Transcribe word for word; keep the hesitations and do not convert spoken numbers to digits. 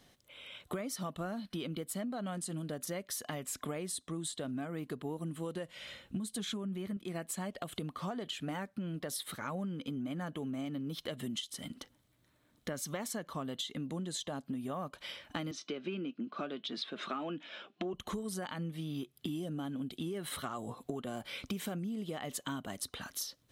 Grace Hopper, die im Dezember neunzehnhundertsechs als Grace Brewster Murray geboren wurde, musste schon während ihrer Zeit auf dem College merken, dass Frauen in Männerdomänen nicht erwünscht sind. Das Vassar College im Bundesstaat New York, eines der wenigen Colleges für Frauen, bot Kurse an wie Ehemann und Ehefrau oder die Familie als Arbeitsplatz.